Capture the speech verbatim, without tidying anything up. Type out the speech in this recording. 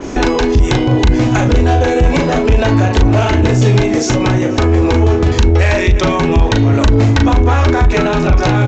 Papa